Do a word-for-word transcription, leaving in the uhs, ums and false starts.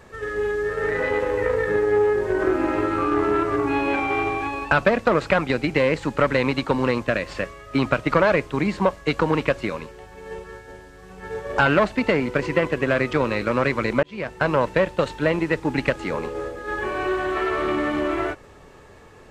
Aperto lo scambio di idee su problemi di comune interesse, in particolare turismo e comunicazioni. All'ospite il presidente della regione e l'onorevole Magia hanno offerto splendide pubblicazioni.